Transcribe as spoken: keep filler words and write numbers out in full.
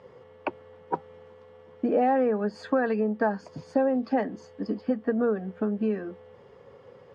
The area was swirling in dust so intense that it hid the moon from view.